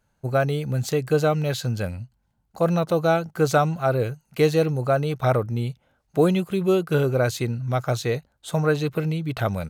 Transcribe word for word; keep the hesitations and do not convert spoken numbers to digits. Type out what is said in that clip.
मुगानि मोनसे गोजाम नेरसोनजों, कर्नाटकआ गोजाम आरो गेजेर मुगानि भारतनि बयनिख्रुइबो गोहोगोरासिन माखासे साम्राज्योफोरनि बिथामोन।